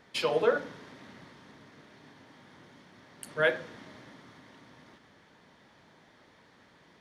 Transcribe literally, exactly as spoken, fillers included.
shoulder, right?